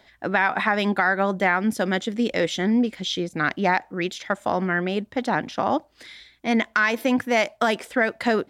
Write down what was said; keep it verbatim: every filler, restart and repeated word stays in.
about having gargled down so much of the ocean because she's not yet reached her full mermaid potential. And I think that like throat coat